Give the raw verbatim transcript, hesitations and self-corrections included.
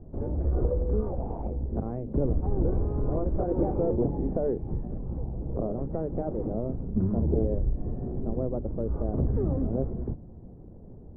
Nah, I ain't killing. I wanna try to cap it. She's hurt. Bro, don't try to cap it, dog. Don't worry about the first cap. Unless